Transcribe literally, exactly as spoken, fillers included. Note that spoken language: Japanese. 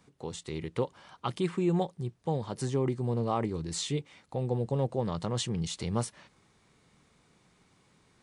こうしていると、秋冬も日本初上陸ものがあるようですし、今後もこのコーナー楽しみにしています。